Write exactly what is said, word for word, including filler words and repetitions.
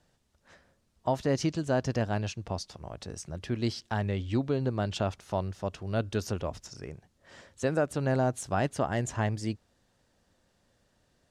Auf der Titelseite der Rheinischen Post von heute ist natürlich eine jubelnde Mannschaft von Fortuna Düsseldorf zu sehen. Sensationeller zwei zu eins Heimsieg